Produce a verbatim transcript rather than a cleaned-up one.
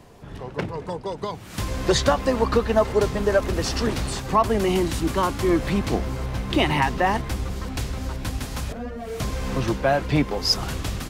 Go, go, go, go, go, go. The stuff they were cooking up would have ended up in the streets, probably in the hands of some God-fearing people. Can't have that. Those were bad people, son.